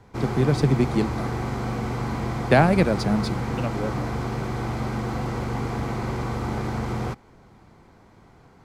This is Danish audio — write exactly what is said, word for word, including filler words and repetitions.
Så Peter, så kan vi ikke hjælpe dig. Der er ikke et alternativ. Det er nok